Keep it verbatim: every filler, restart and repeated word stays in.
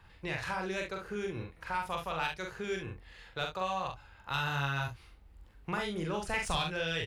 เนี่ยค่าเลือดก็ขึ้นค่าฟอสฟอรัสก็ขึ้นแล้วก็อ่าไม่มีโรคแทรกซ้อนเลย